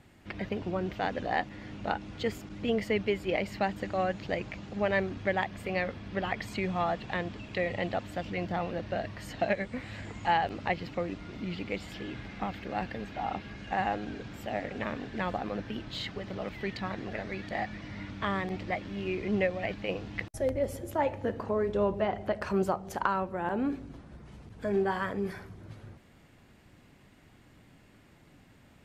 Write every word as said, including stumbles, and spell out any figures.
I think one third of it. But just being so busy, I swear to God, like when I'm relaxing, I relax too hard and don't end up settling down with a book. So um, I just probably usually go to sleep after work and stuff. Um, so now, now that I'm on the beach with a lot of free time, I'm gonna read it and let you know what I think. So this is like the corridor bit that comes up to our room, and then